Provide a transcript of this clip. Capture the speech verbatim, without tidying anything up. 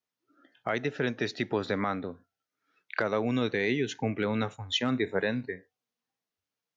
Hay diferentes tipos de mando, cada uno de ellos cumple una función diferente.